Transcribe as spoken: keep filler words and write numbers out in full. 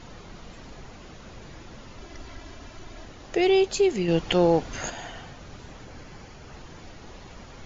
перейти в ютуб